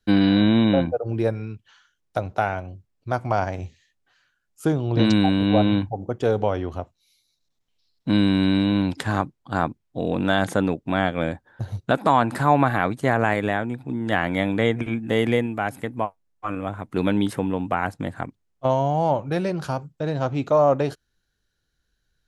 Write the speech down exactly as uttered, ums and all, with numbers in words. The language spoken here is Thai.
อืเริ่มไปโรมงเรียนต่างๆมากมายซึ่งโรงอืเรียนชายล้วนผมมก็เจอบ่อยอยู่ครับอืมครับครับโอ้น่าสนุกมากเลยแล้วตอนเข้ามหาวิทยาลัยแล้วนี่คุณอย่างยังได้ได้เล่นบาสเกตบอลวะครับหรือมันมีชมรมบาสไหมครับอ๋อได้เล่นครับได้เล่นครับพี่ก็ได้